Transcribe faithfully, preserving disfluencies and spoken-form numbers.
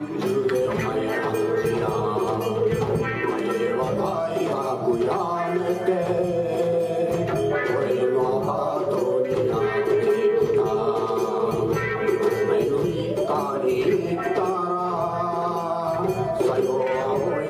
Sayo